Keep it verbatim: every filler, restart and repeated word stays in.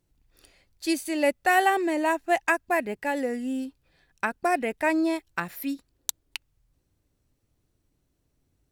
Tsi si le ta la me la ƒe akpa ɖeka le ʋi, akpa ɖeka nye afi.